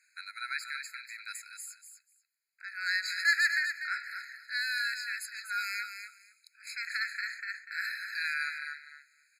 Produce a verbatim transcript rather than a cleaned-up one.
Aber da weiß ich gar nicht, von wem das ist. Alright. Äh, ich weiß nicht sagen. ähm...